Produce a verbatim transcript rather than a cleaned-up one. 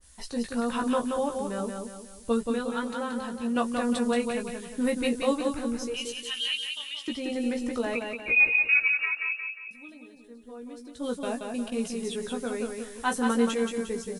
Esther's curl had not fought the mill. Both mill and land had been knocked down to Wakem, who had been over the premises, Mister Dean and Mister Glegg. His willingness to employ Mister Tulliver, in case of his recovery, as a manager of the business.